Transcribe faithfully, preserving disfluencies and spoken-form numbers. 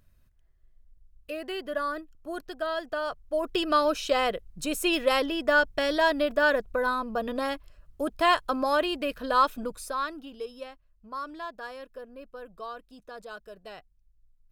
एह्‌दे दुरान, पुर्तगाल दा पोर्टिमाओ शैह्‌र, जिसी रैली दा पैह्‌ला निर्धारत पड़ांऽ बनना ऐ, उत्थै अमौरी दे खलाफ नुकसान गी लेइयै मामला दायर करने पर गौर कीता जा करदा ऐ।